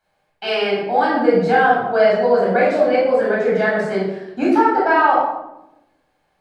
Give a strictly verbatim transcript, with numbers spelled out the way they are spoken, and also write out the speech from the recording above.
And on the jump with, what was it, Rachel Nichols and Richard Jefferson. You talked about